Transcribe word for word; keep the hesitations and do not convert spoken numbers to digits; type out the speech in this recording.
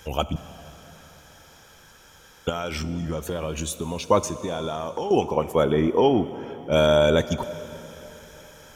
rapide. Où il va faire justement, je crois que c'était à la O, encore une fois, à la O, euh, là qui